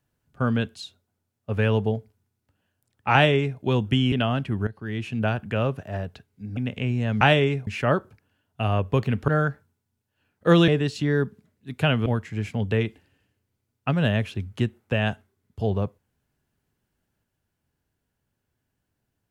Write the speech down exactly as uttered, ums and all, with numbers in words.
permits available. I will be on to recreation dot gov at nine a.m. I sharp, uh, booking a printer early this year, kind of a more traditional date. I'm going to actually get that pulled up